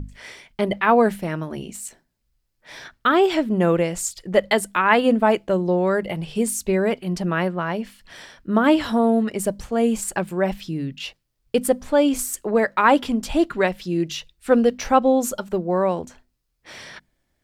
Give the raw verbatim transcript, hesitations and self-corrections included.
and our families. I have noticed that as I invite the Lord and His Spirit into my life, my home is a place of refuge. It's a place where I can take refuge from the troubles of the world.